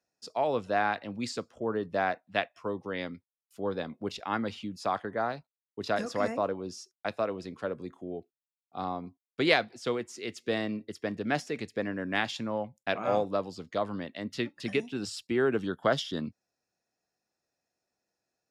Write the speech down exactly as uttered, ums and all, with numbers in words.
all of that. And we supported that, that program for them, which I'm a huge soccer guy, which I, okay. so I thought it was, I thought it was incredibly cool. Um, but yeah, so it's, it's been, it's been domestic, it's been international at wow. all levels of government. And to, okay. to get to the spirit of your question,